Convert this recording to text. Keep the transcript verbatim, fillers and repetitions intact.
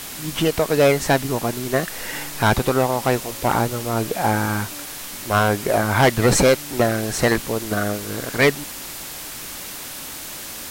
video ito, kagaya ng sabi ko kanina, uh, tutulungan ko kayo kung paano mag uh, mag uh, hard reset ng cellphone ng Redmi